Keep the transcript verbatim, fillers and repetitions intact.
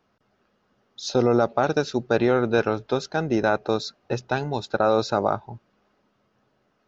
Solo la parte superior de los dos candidatos están mostrados abajo.